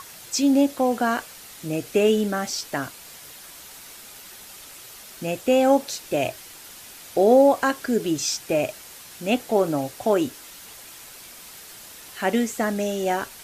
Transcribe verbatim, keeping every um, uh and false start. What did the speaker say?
子猫が寝ていました。寝て起きて、大あくびして猫の恋。春雨や